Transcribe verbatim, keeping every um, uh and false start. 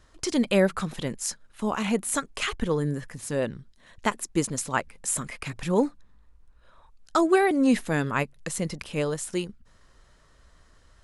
Did an air of confidence, for I had sunk capital in the concern. That's business-like, sunk capital. Oh, we're a new firm, I assented carelessly.